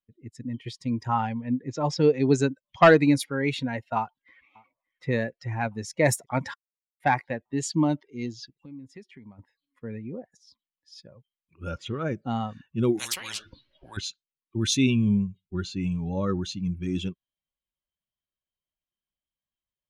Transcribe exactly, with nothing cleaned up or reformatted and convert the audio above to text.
it's an interesting time, and it's also it was a part of the inspiration I thought to to have this guest on top of the fact that this month is Women's History Month for the U S. So that's right. Um, you know, that's we're, right. we're we're seeing we're seeing war, we're seeing invasion